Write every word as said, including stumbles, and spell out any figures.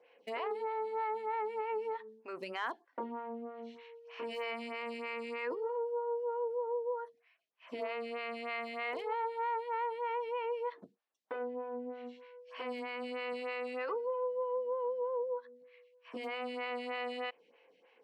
Hey, moving up. Hey, ooh. Hey, hey, ooh. Hey.